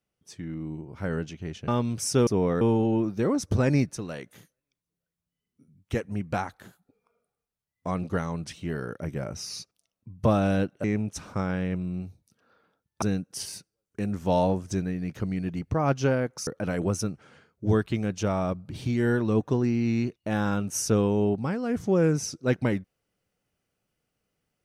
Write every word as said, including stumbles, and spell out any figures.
to higher education. Um, so, so there was plenty to like get me back on ground here, I guess. But at the same time, I wasn't involved in any community projects, and I wasn't working a job here locally. And so my life was like my